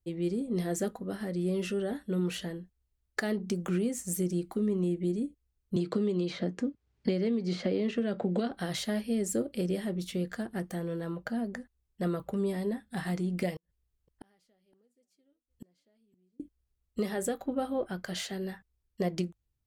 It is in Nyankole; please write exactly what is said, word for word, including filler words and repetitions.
ibiri nihaza kuba hariyo enjura n'omushana kandi degrees ziri ikumi n'ibiri n'ikumi n'ishatu. Reero emigisha y'enjura kugwa aha shaaha ezo eri aha bicweka ataano na mukaaga na makumi ana ahari igana. Aha shaaha emwe z'ekiro na shaaha ibiri nihaza kubaho akashana na degrees